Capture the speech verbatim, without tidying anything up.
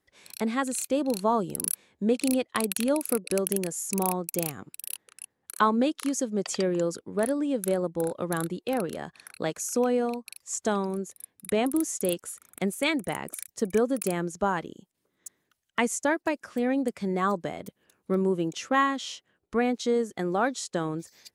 and has a stable volume, making it ideal for building a small dam. I'll make use of materials readily available around the area, like soil, stones, bamboo stakes, and sandbags to build a dam's body. I start by clearing the canal bed, removing trash, branches, and large stones